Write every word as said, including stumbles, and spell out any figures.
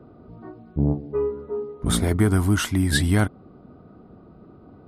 После обеда вышли из Яр